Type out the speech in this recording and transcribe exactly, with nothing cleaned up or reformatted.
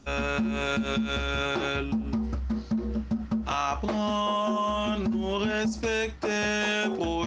Apprendre, nous respecter,